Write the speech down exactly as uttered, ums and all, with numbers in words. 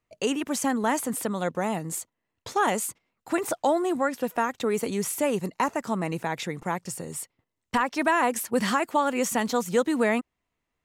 eighty percent less than similar brands. Plus, Quince only works with factories that use safe and ethical manufacturing practices. Pack your bags with high-quality essentials you'll be wearing